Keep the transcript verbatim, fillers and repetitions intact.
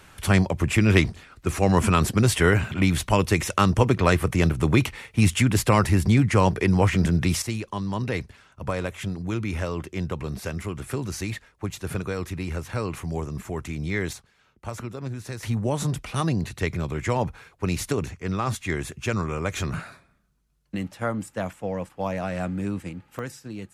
Time opportunity. The former finance minister leaves politics and public life at the end of the week. He's due to start his new job in Washington D C on Monday. A by-election will be held in Dublin Central to fill the seat, which the Fine Gael T D has held for more than fourteen years. Paschal Donoghue says he wasn't planning to take another job when he stood in last year's general election. In terms, therefore, of why I am moving, firstly, it's